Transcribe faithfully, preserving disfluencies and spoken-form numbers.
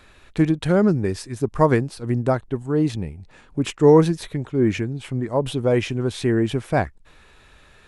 To determine this is the province of inductive reasoning, which draws its conclusions from the observation of a series of facts.